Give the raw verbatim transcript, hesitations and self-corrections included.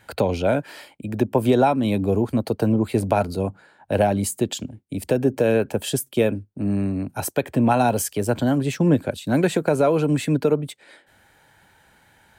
aktorze i gdy powielamy jego ruch, no to ten ruch jest bardzo realistyczny. I wtedy te, te wszystkie mm, aspekty malarskie zaczynają gdzieś umykać. I nagle się okazało, że musimy to robić